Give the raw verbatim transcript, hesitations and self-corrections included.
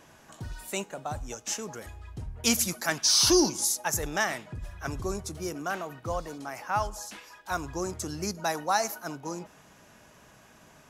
Think about your children. If you can choose as a man, I'm going to be a man of God in my house, I'm going to lead my wife, I'm going